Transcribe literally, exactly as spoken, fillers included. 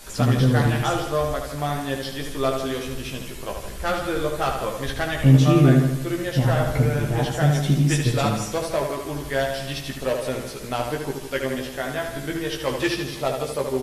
za mieszkanie aż do maksymalnie trzydziestu lat, czyli osiemdziesiąt procent. Każdy lokator mieszkania komunalnego, który mieszka w mieszkaniu pięć lat, dostałby ulgę trzydzieści procent na wykup tego mieszkania. Gdyby mieszkał dziesięć lat, dostałby